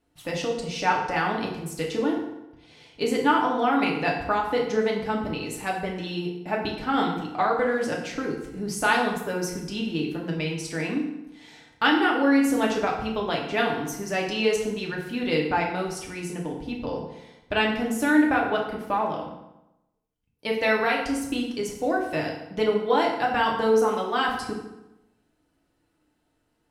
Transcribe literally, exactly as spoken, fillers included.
official to shout down a constituent? Is it not alarming that profit-driven companies have been the have become the arbiters of truth who silence those who deviate from the mainstream? I'm not worried so much about people like Jones, whose ideas can be refuted by most reasonable people, but I'm concerned about what could follow. If their right to speak is forfeit, then what about those on the left who